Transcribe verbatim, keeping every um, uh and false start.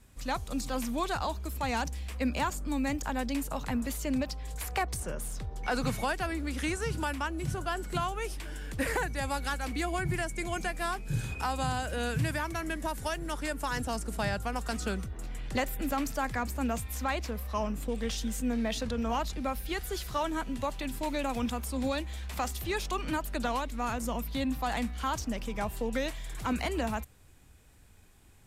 Klappt und das wurde auch gefeiert. Im ersten Moment allerdings auch ein bisschen mit Skepsis. Also gefreut habe ich mich riesig, mein Mann nicht so ganz, glaube ich. Der war gerade am Bier holen, wie das Ding runterkam. Aber äh, ne, wir haben dann mit ein paar Freunden noch hier im Vereinshaus gefeiert, war noch ganz schön. Letzten Samstag gab es dann das zweite Frauenvogelschießen in Meschede Nord. Über vierzig Frauen hatten Bock, den Vogel darunter zu holen. Fast vier Stunden hat es gedauert, war also auf jeden Fall ein hartnäckiger Vogel. Am Ende hat